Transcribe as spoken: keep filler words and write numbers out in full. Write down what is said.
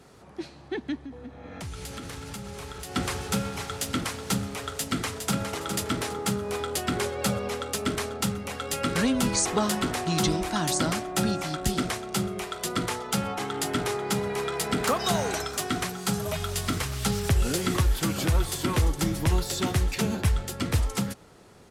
Remix by D J Farzad P D P. Come on. انگار تو جذابی واسم که